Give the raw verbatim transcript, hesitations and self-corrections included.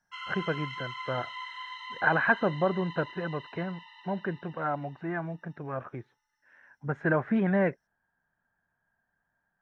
رخيصة جدا. ف على حسب برضو انت بتقبض كام، ممكن تبقى مجزية ممكن تبقى رخيصة. بس لو في هناك